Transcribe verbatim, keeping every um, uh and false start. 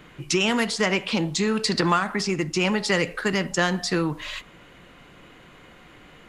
damage that it can do to democracy, the damage that it could have done to